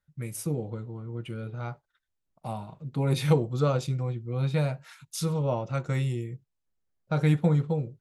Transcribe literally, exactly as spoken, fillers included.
每次我回国，我会觉得它啊多了一些我不知道的新东西，比如说现在支付宝它可以它可以碰一碰，